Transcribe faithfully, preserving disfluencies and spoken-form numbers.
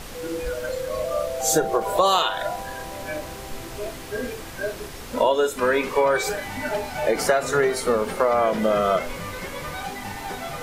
Semper Fi. All this Marine Corps accessories are from uh,